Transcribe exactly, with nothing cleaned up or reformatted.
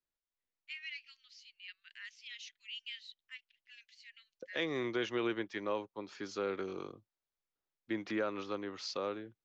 É ver aquilo no cinema, assim às escurinhas. Ai, que aquilo impressionou-me tanto. Em dois mil e vinte e nove, quando fizer uh, vinte anos de aniversário,